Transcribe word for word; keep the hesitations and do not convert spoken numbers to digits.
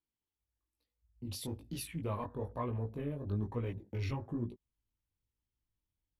Ils sont issus d'un rapport parlementaire de nos collègues Jean-Claude